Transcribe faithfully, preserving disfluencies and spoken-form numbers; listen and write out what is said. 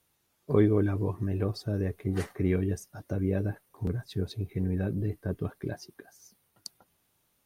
Oigo la voz melosa de aquellas criollas ataviadas con graciosa ingenuidad de estatuas clásicas.